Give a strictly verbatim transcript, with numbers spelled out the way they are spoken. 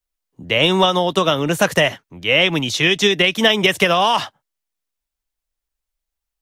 電話の音がうるさくてゲームに集中できないんですけど。